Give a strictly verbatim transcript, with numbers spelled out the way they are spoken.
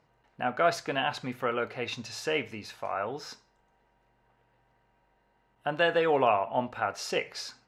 Now Geist's going to ask me for a location to save these files. And there they all are on pad six.